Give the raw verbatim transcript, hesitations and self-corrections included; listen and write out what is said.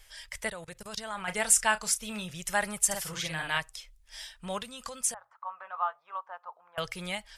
kterou vytvořila maďarská kostýmní výtvarnice Fružina Nať. Módní koncert kombinoval dílo této umělkyně